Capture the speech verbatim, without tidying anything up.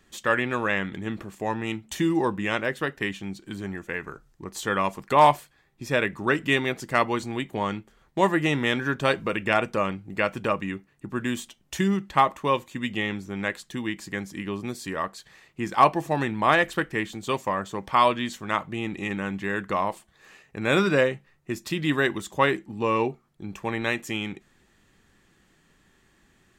starting a Ram and him performing to or beyond expectations is in your favor. Let's start off with Goff. He's had a great game against the Cowboys in week one. More of a game manager type, but he got it done. He got the W. He produced two top twelve Q B games in the next two weeks against the Eagles and the Seahawks. He's outperforming my expectations so far, so apologies for not being in on Jared Goff. At the end of the day, his T D rate was quite low in twenty nineteen.